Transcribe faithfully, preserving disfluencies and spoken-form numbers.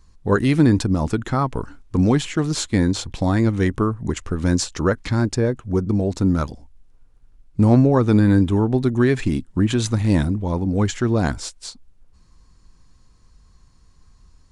or even into melted copper. The moisture of the skin supplying a vapor which prevents direct contact with the molten metal. No more than an endurable degree of heat reaches the hand while the moisture lasts.